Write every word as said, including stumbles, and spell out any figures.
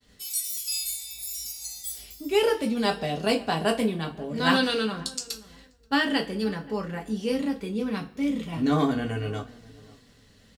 Guerra tenía una perra y Parra tenía una porra. No, no, no, no, no. Parra tenía una porra y Guerra tenía una perra. No, no, no, no, no.